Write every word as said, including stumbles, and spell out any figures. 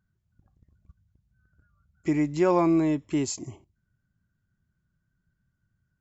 переделанные песни